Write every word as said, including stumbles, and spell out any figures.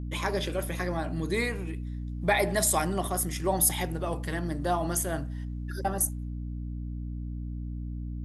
حاجه شغال في حاجه مع المدير بعد نفسه عننا خالص، مش اللي هو مصاحبنا بقى والكلام من ده، ومثلا